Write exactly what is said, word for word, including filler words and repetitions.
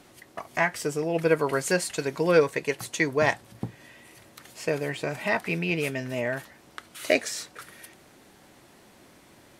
acts as a little bit of a resist to the glue if it gets too wet. So there's a happy medium in there. Takes